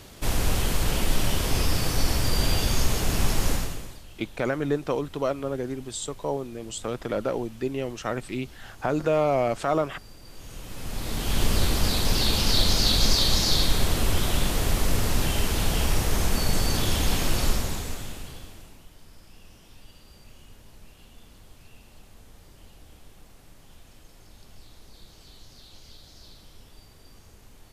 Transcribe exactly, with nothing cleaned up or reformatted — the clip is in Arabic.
الكلام اللي انت قلته بقى ان انا جدير بالثقة وان مستويات الاداء والدنيا ومش عارف ايه، هل ده فعلا